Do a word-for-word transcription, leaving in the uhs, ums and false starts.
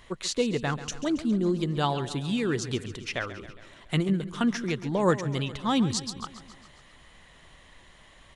New York State, about twenty million dollars a year is given to charity, and in the country at large, many times as much.